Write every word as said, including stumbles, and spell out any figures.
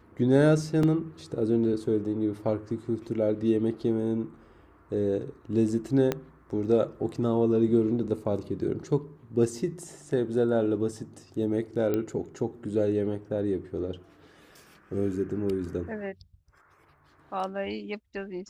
Güney Asya'nın işte az önce söylediğim gibi farklı kültürlerde yemek yemenin e, lezzetini burada Okinawaları görünce de fark ediyorum. Çok basit sebzelerle, basit yemeklerle çok çok güzel yemekler yapıyorlar. Özledim o yüzden. Evet. Vallahi yapacağız inşallah.